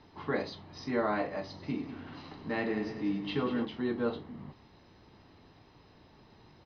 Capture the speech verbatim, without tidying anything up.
CRISP, C R I S P. That is the Children's Rehabilitation